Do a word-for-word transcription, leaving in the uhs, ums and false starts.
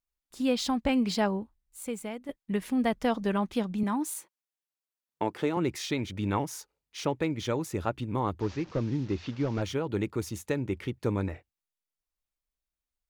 Qui est Changpeng Zhao, C Z, le fondateur de l'empire Binance? En créant l'exchange Binance, Changpeng Zhao s'est rapidement imposé comme l'une des figures majeures de l'écosystème des crypto-monnaies.